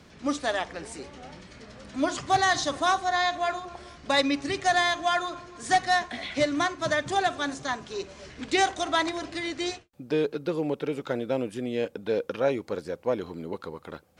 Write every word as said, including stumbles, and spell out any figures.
موږ ته راکړل سي. موږ خپله شفافه رایه غواړو، بایومتریکه رایه غواړو، ځکه هلمند په دا ټول افغانستان کې ډېر قرباني ورکړي دي. د دغه معترضو کاندیدانو ځینې د رایو پر زیاتوالي هم نیوکه وکړه.